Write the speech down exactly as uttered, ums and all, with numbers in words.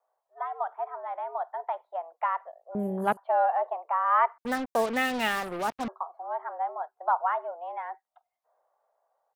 ได้หมดให้ทำอะไรได้หมดตั้งแต่เขียนการ์ดรับเชิญเออเขียนการ์ดนั่งโต๊ะหน้างานหรือว่าทำของฉันว่าทำได้หมดจะบอกว่าอยู่นี่นะ